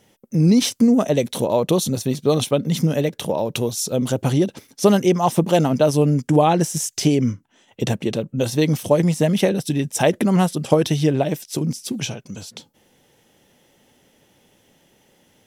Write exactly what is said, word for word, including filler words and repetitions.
nicht nur Elektroautos, und das finde ich besonders spannend, nicht nur Elektroautos ähm, repariert, sondern eben auch Verbrenner und da so ein duales System etabliert hat. Und deswegen freue ich mich sehr, Michael, dass du dir Zeit genommen hast und heute hier live zu uns zugeschaltet bist.